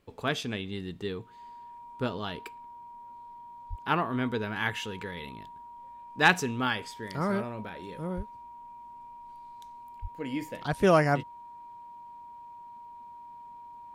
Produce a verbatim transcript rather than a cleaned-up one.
question that you need to do, but like I don't remember them actually grading it. That's in my experience. Right. I don't know about you. All right. What do you think? I feel like I've